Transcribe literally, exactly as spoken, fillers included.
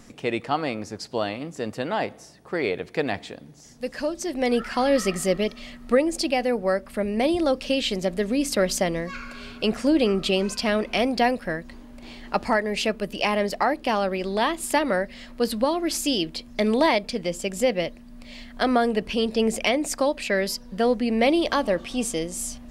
Kitty Cummings explains in tonight's Creative Connections. The Coats of Many Colors exhibit brings together work from many locations of the Resource Center, including Jamestown and Dunkirk. A partnership with the Adams Art Gallery last summer was well received and led to this exhibit. Among the paintings and sculptures, there will be many other pieces.